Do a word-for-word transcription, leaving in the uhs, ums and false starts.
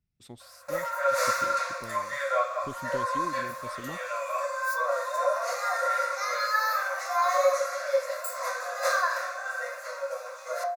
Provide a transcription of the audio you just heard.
au sens large, puisque c'est pas consultant S E O, du moins pas seulement.